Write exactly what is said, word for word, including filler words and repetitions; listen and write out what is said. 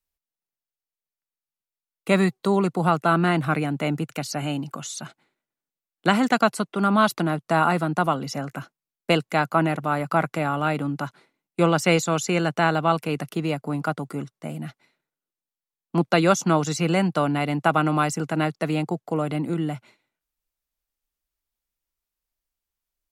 Kevyt tuuli puhaltaa mäenharjanteen pitkässä heinikossa. Läheltä katsottuna maasto näyttää aivan tavalliselta, pelkkää kanervaa ja karkeaa laidunta, jolla seisoo siellä täällä valkeita kiviä kuin katukyltteinä. Mutta jos nousisi lentoon näiden tavanomaisilta näyttävien kukkuloiden ylle,